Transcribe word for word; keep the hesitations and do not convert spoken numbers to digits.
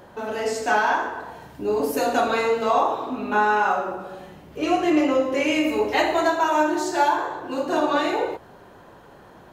A palavra está no seu tamanho normal. E o diminutivo é quando a palavra está no tamanho